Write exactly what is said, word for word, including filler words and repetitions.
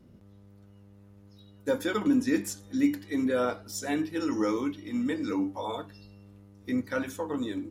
Der Firmensitz liegt in der Sand Hill Road in Menlo Park in Kalifornien.